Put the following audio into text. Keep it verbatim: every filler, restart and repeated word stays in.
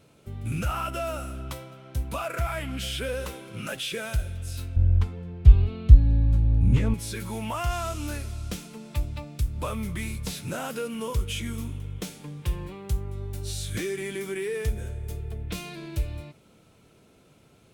Надо пораньше начать. Немцы гуманны, бомбить надо ночью. Сверили время,